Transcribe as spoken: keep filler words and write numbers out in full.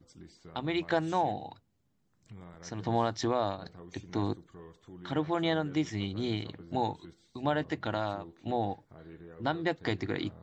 アメリカのその友達は、えっと、カリフォルニアのディズニーにもう生まれてからもう何百回ってくらい行っ